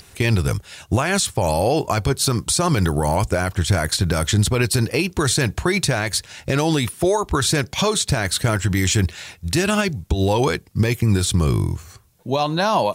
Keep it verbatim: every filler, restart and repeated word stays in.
into them. Last fall, I put some some into Roth after-tax deductions, but it's an eight percent pre-tax and only four percent post-tax contribution. Did I blow it making this move? Well, no.